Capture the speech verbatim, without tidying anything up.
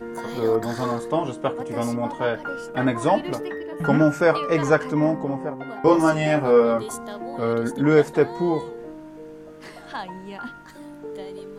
euh, dans un instant. J'espère que tu vas nous montrer un exemple. Comment faire exactement, comment faire de bonne manière euh, euh, l'E F T pour